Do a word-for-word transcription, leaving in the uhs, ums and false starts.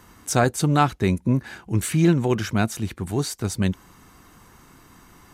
Zeit zum Nachdenken, und vielen wurde schmerzlich bewusst, dass Menschen